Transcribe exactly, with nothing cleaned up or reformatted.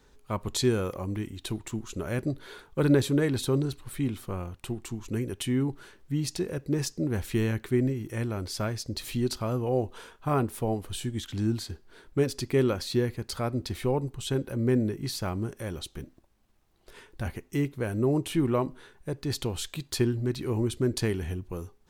rapporterede om det i to tusind og atten, og den nationale sundhedsprofil fra to tusind og enogtyve viste, at næsten hver fjerde kvinde i alderen seksten til fireogtredive år har en form for psykisk lidelse, mens det gælder ca. tretten til fjorten procent af mændene i samme aldersspænd. Der kan ikke være nogen tvivl om, at det står skidt til med de unges mentale helbred.